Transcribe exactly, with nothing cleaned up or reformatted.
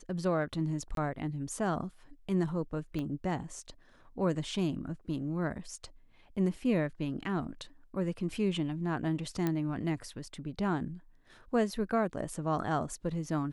absorbed in his part and himself, in the hope of being best, or the shame of being worst, in the fear of being out, or the confusion of not understanding what next was to be done, was regardless of all else but his own